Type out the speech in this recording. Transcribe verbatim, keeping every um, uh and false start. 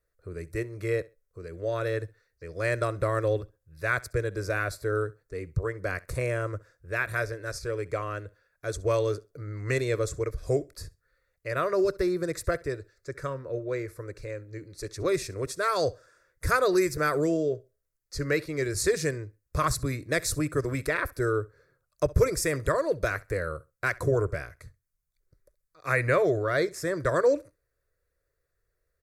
who they didn't get, who they wanted. They land on Darnold. That's been a disaster. They bring back Cam. That hasn't necessarily gone as well as many of us would have hoped. And I don't know what they even expected to come away from the Cam Newton situation, which now kind of leads Matt Rule to making a decision possibly next week or the week after of putting Sam Darnold back there at quarterback. I know, right? Sam Darnold?